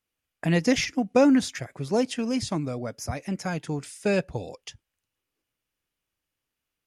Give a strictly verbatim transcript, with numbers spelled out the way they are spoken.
An additional bonus track was later released on their website entitled "Fairport".